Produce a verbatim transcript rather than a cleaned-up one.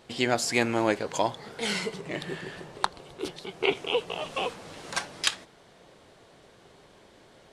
He has to get my wake-up call.